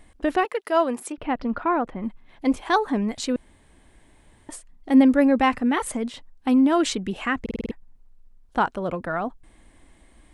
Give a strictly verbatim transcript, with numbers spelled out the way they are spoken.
But if I could go and see Captain Carlton and tell him that she was, and then bring her back a message, I know she'd be happy, thought the little girl.